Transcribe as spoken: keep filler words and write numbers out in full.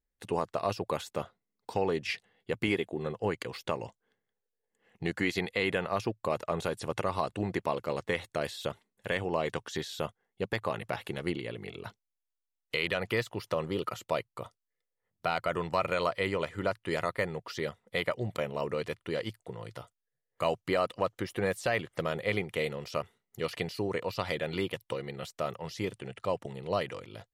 tuhatta asukasta, college ja piirikunnan oikeustalo. Nykyisin Eidan asukkaat ansaitsevat rahaa tuntipalkalla tehtaissa, rehulaitoksissa ja pekaanipähkinäviljelmillä. Eidan keskusta on vilkas paikka. Pääkadun varrella ei ole hylättyjä rakennuksia eikä umpeenlaudoitettuja ikkunoita. Kauppiaat ovat pystyneet säilyttämään elinkeinonsa, joskin suuri osa heidän liiketoiminnastaan on siirtynyt kaupungin laidoille.